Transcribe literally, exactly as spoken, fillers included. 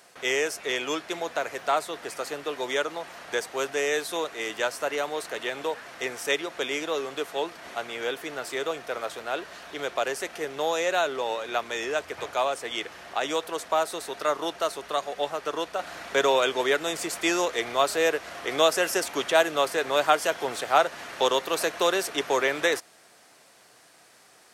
Es el último tarjetazo que está haciendo el gobierno. Después de eso eh, ya estaríamos cayendo en serio peligro de un default a nivel financiero internacional y me parece que no era lo, la medida que tocaba seguir. Hay otros pasos, otras rutas, otras hojas de ruta, pero el gobierno ha insistido en no, hacer, en no hacerse escuchar y no, hacer, no dejarse aconsejar por otros sectores y por ende